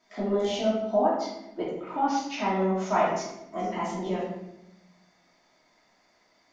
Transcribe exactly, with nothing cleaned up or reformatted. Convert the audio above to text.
commercial port with cross-channel freight and passenger